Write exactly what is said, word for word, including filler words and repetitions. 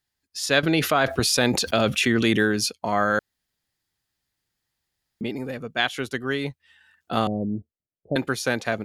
seventy-five percent of cheerleaders are, meaning they have a bachelor's degree. Um, ten percent have an